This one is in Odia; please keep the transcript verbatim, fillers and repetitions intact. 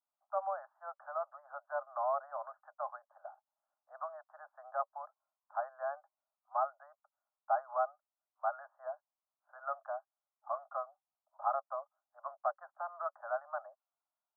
ତମ ଏସୀୟ ଖେଳ ଦୁଇ ହଜାର ନଅରେ ଅନୁଷ୍ଠିତ ହୋଇଥିଲା ଏବଂ ଏଥିରେ ସିଙ୍ଗାପୁର, ଥାଇଲ୍ୟାଣ୍ଡ, ମାଲଦ୍ୱୀପ, Taiwan, Malaysia, Sri Lanka, Hong Kong, Bharat ଏବଂ ପାକିସ୍ତାନର ଖେଳାଳିମାନେ